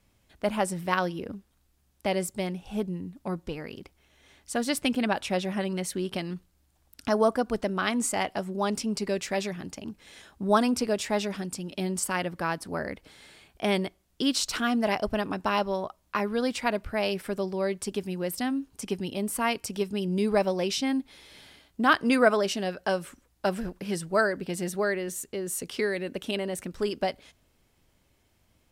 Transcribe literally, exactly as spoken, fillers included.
that has value that has been hidden or buried. So I was just thinking about treasure hunting this week, and I woke up with the mindset of wanting to go treasure hunting, wanting to go treasure hunting inside of God's word. And each time that I open up my Bible, I really try to pray for the Lord to give me wisdom, to give me insight, to give me new revelation, not new revelation of, of, of his word, because his word is, is secure and the canon is complete, but